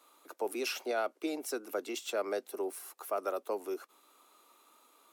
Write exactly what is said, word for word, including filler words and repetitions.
Powierzchnia pięćset dwadzieścia metrów kwadratowych.